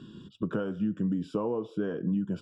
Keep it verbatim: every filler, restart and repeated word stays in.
It's because you can be so upset and you can